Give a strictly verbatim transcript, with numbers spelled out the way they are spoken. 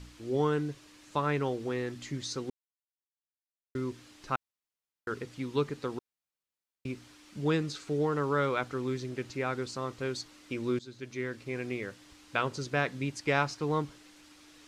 one final win to select title. If you look at the he wins four in a row after losing to Thiago Santos, he loses to Jared Cannonier, bounces back, beats Gastelum,